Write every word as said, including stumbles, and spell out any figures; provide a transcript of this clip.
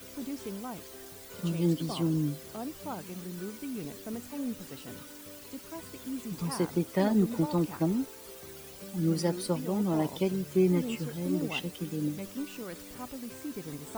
Producing light. To change the bomb, unplug and remove the unit from its hanging position. Depress the easy tab. Dans cet état, nous contemplons, nous absorbons dans la qualité naturelle de chaque élément.